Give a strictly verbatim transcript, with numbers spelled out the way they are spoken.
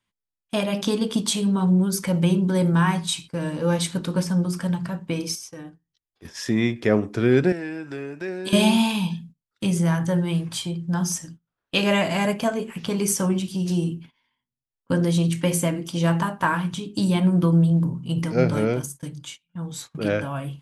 Era aquele que tinha uma música bem emblemática. Eu acho que eu tô com essa música na cabeça. Sim, que é um. Trararara. É, exatamente. Nossa. Era, era aquele, aquele som de que quando a gente percebe que já tá tarde e é num domingo, então dói Aham, bastante. É um som que é. dói.